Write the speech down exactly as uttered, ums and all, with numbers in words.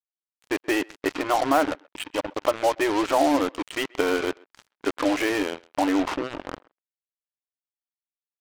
Et c'est normal. Je veux dire, on ne peut pas demander aux gens euh, tout de suite euh, de plonger dans les hauts fonds.